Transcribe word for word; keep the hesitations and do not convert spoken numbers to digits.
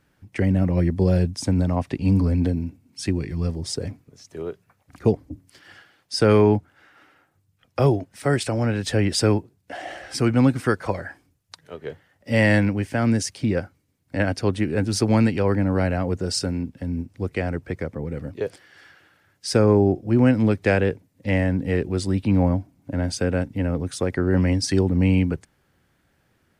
drain out all your blood, send that off to England, and see what your levels say. Let's do it. Cool. So, oh, first I wanted to tell you, so so we've been looking for a car. Okay. And we found this Kia. And I told you, it was the one that y'all were going to ride out with us and, and look at or pick up or whatever. Yeah. So we went and looked at it, and it was leaking oil. And I said, uh, you know, it looks like a rear main seal to me, but